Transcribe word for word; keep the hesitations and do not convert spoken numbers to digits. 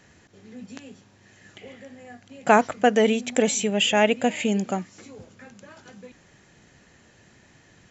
как подарить красиво шарик афинка